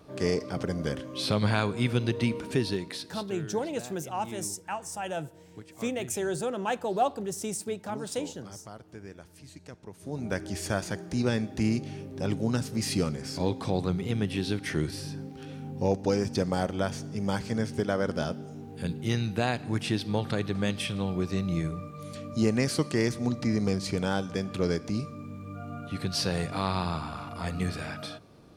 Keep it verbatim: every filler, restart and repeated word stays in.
que aprender. Somehow, even the deep physics. Company joining us from his office outside of Phoenix, Arizona. Michael, welcome to C-Suite Conversations. Aparte de la física profunda, quizás activa en ti algunas visiones. I'll call them images of truth. O puedes llamarlas imágenes de la verdad. And in that which is multidimensional within you, y en eso que es multidimensional dentro de ti, you can say, ah, I knew that.